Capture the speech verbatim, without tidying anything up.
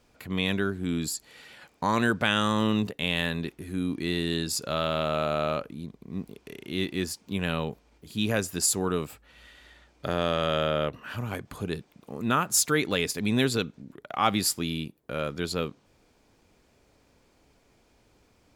commander who's honor bound and who is uh is you know he has this sort of uh how do I put it, not straight laced. I mean, there's a obviously uh there's a